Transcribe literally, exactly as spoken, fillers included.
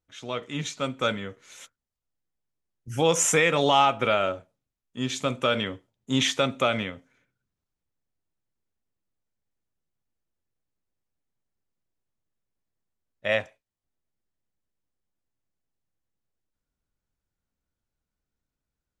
Logo, instantâneo. Você ladra. Instantâneo. Instantâneo. É.